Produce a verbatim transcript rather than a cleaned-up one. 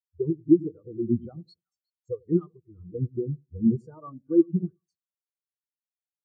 Don't visit other leading job sites. So if you're not looking on LinkedIn, you'll miss out on great candidates.